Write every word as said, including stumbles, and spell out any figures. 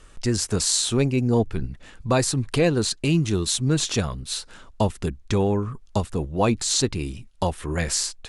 'Tis the swinging open by some careless angel's mischance of the door of the white city of rest.